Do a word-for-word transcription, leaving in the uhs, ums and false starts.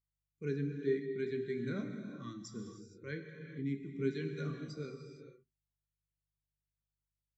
presenting, presenting the answer, right? We need to present the answer